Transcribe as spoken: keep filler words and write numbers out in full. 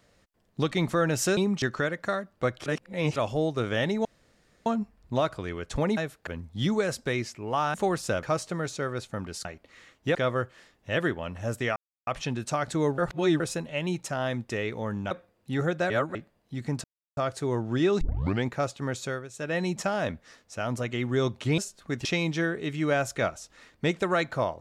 Looking for an assistant your credit card, but can't get a hold of anyone? Luckily, with twenty-five U S based live twenty-four seven customer service from Discover, you discover everyone has the option to talk to a real person anytime, day or night. You heard that? Yeah, right. You can talk to a real human customer service at any time. Sounds like a real game with changer if you ask us. Make the right call.